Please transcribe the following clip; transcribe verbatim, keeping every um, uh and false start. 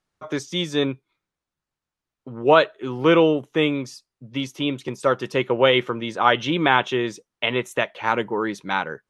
this season what little things these teams can start to take away from these I G matches, and it's that categories matter.